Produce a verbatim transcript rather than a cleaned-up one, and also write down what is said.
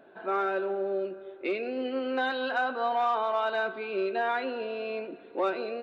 يفعلون إن الأبرار لفي نعيم وإن